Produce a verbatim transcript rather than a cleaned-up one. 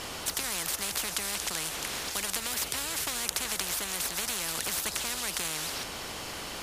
Experience nature directly. One of the most powerful activities in this video is the camera game.